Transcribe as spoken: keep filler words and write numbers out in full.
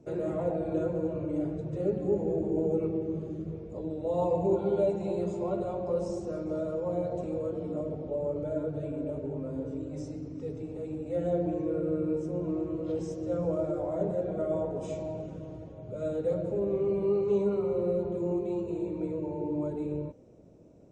لعلهم يهتدون. الله الذي خلق السماوات والأرض وما بينهما في ستة أيام ثم استوى على العرش ما لكم من